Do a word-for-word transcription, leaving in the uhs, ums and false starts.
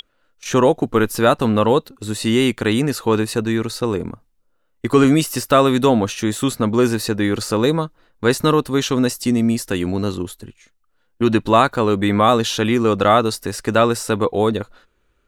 Щороку перед святом народ з усієї країни сходився до Єрусалима. І коли в місті стало відомо, що Ісус наблизився до Єрусалима, весь народ вийшов на стіни міста йому назустріч. Люди плакали, обіймались, шаліли од радости, скидали з себе одяг,